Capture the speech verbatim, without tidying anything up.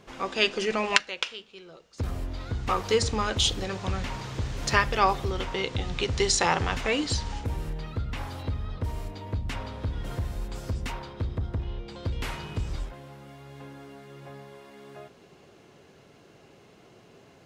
okay, because you don't want that cakey look. So about this much, then I'm gonna tap it off a little bit and get this side of my face.